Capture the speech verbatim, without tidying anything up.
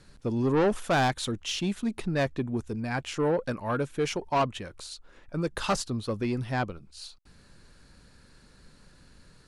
The literal facts are chiefly connected with the natural and artificial objects and the customs of the inhabitants.